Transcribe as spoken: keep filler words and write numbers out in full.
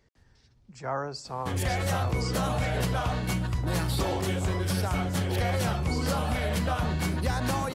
Jara's song styles.